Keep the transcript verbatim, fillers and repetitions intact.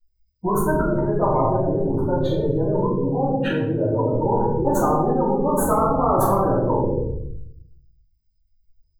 પુસ્તક વિક્રેતા પાસેથી પુસ્તક છે જ્યારે હું ત્રિકોણની શોધી રહ્યો હતો એ સાંભળીને હું તો સાતમા આસમાને હતો.